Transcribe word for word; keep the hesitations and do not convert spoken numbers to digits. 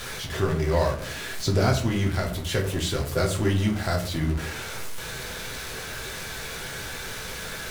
currently are. So that's where you have to check yourself. That's where you have to